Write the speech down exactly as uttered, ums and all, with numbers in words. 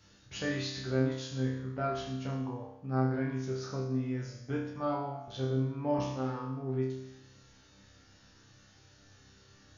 przejść granicznych w dalszym ciągu na granicy wschodniej jest zbyt mało, żeby można mówić